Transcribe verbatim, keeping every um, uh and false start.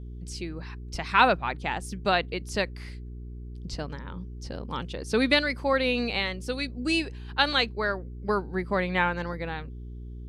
to to have a podcast, but it took until now to launch it. So we've been recording, and so we we unlike where we're recording now and then we're gonna